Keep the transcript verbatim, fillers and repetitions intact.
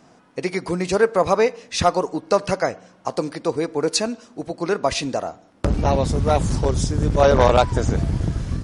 এদিকে ঘূর্ণিঝড়ের প্রভাবে সাগর উত্তাল থাকায় আতঙ্কিত হয়ে পড়েছেন উপকূলের বাসিন্দারা। অবস্থা পরিস্থিতি ভয়াবহ রাখতেছে।